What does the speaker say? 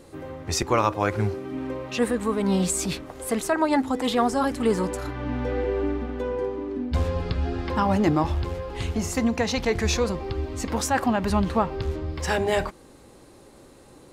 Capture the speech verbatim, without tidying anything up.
Mais c'est quoi le rapport avec nous? Je veux que vous veniez ici. C'est le seul moyen de protéger Anzor et tous les autres. Arwen est mort. Il essaie de nous cacher quelque chose. C'est pour ça qu'on a besoin de toi. T'as amené à quoi?